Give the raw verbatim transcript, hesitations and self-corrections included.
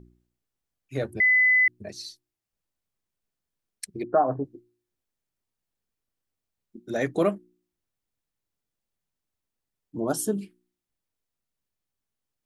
يا ابن، ماشي. جبتها على طول. لعيب كرة. ممثل.